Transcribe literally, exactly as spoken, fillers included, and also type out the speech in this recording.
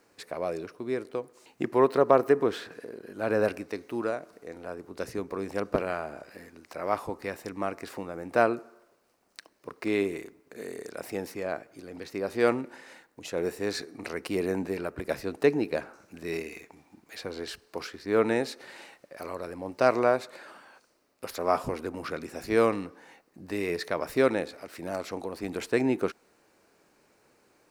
excavado y descubierto. Y por otra parte, pues el área de arquitectura en la Diputación Provincial para el trabajo que hace el M A R, que es fundamental, porque eh, la ciencia y la investigación muchas veces requieren de la aplicación técnica de esas exposiciones a la hora de montarlas. Los trabajos de musealización, de excavaciones, al final son conocimientos técnicos